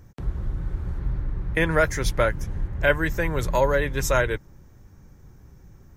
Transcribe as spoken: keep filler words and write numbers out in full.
In retrospect, everything was already decided.